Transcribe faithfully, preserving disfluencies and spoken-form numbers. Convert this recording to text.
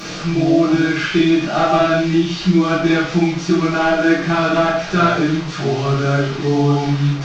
Mode steht aber nicht nur der funktionale Charakter im Vordergrund.